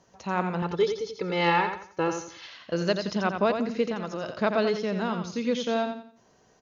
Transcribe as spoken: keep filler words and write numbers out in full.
haben, man hat richtig gemerkt, dass also selbst für Therapeuten gefehlt haben, also körperliche, ne, und psychische